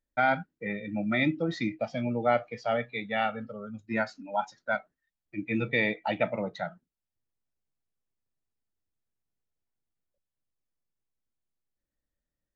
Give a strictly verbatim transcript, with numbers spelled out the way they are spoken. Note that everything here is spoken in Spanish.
eh, el momento, y si estás en un lugar que sabes que ya dentro de unos días no vas a estar, entiendo que hay que aprovecharlo.